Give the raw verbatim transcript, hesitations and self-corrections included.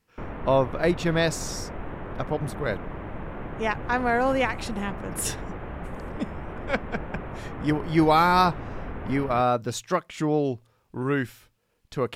of H M S A Problem Squared. Yeah, I'm where all the action happens. you you are you are the structural roof to a